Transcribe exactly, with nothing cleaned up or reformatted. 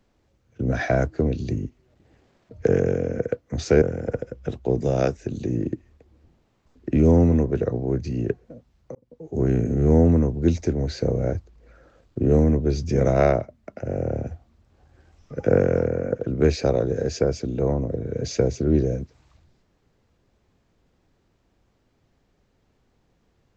المحاكم اللي آه القضاة اللي يؤمنوا بالعبودية ويؤمنوا بقلة المساواة ويؤمنوا بازدراء آه آه البشر على أساس اللون وعلى أساس الولادة.